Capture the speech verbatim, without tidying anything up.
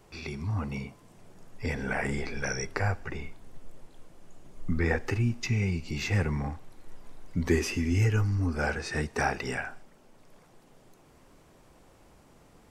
Limoni en la isla de Capri. Beatrice y Guillermo decidieron mudarse a Italia.